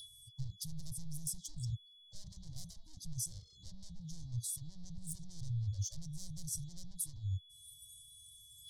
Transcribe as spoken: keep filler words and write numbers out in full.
Yani kendi kafamızdan seçiyoruz ya. Orada böyle adam diyor ki mesela ya mobilci olmak istiyorum. Ya mobil üzerine öğrenmeye başlıyor. Ama diğer dersleri vermek zorunda.